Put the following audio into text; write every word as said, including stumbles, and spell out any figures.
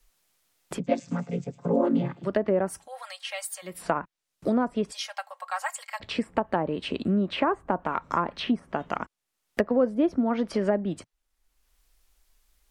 Теперь смотрите, кроме вот этой раскованной части лица, у нас есть еще такой показатель, как чистота речи. Не частота, а чистота. Так вот, здесь можете забить.